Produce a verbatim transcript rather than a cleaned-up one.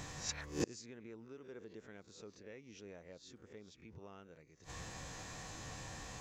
This is going to be a little bit of a different episode today. Usually I have super famous people on that I get to